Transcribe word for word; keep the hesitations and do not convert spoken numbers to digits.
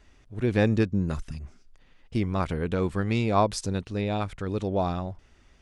would have ended nothing, he muttered over me obstinately after a little while.